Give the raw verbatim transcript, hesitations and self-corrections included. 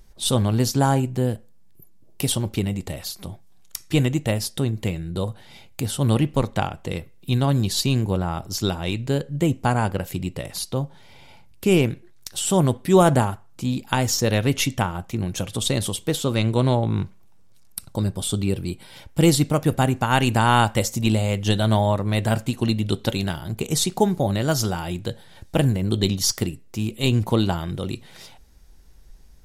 sono le slide che sono piene di testo. Piene di testo intendo che sono riportate in ogni singola slide dei paragrafi di testo che sono più adatti a essere recitati in un certo senso. Spesso vengono, come posso dirvi, presi proprio pari pari da testi di legge, da norme, da articoli di dottrina anche, e si compone la slide prendendo degli scritti e incollandoli.